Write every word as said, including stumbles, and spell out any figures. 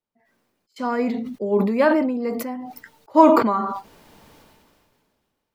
Şair orduya ve millete korkma